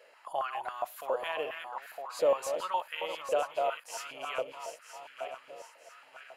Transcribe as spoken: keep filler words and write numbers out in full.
on and off for editing. So it's little a dot c